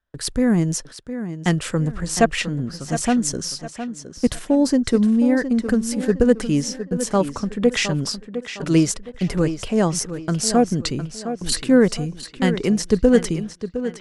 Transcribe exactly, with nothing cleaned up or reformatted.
experience, experience, and from the perceptions of the senses. It falls into mere inconceivabilities and self-contradictions, at least into a chaos of uncertainty, obscurity, and instability.